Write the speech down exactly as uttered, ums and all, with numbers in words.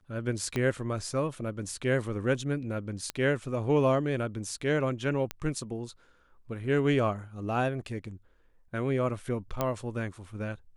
I've been scared for myself, and I've been scared for the regiment, and I've been scared for the whole army, and I've been scared on general principles. But here we are, alive and kicking, and we ought to feel powerful thankful for that.